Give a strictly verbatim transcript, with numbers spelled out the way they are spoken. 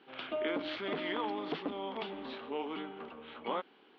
Если я уснуть вовремя.